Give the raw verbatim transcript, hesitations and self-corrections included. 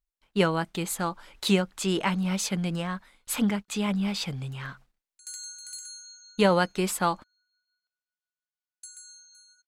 여호와께서 기억지 아니하셨느냐 생각지 아니하셨느냐. 여호와께서